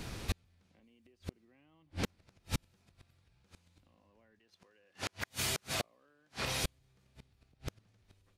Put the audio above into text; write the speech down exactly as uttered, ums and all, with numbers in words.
I need this for the ground. Oh, the wire this for the power.